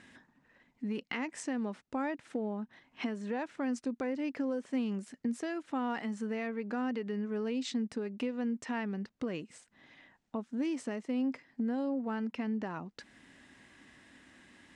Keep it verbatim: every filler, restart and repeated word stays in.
The axiom of Part four has reference to particular things insofar as they are regarded in relation to a given time and place. Of this, I think, no one can doubt.